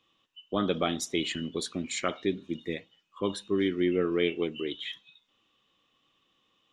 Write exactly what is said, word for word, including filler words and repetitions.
Wondabyne station was constructed with the Hawkesbury River Railway Bridge.